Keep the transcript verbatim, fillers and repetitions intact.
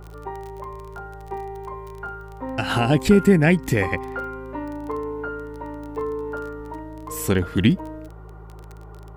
開けてないって。それ振り？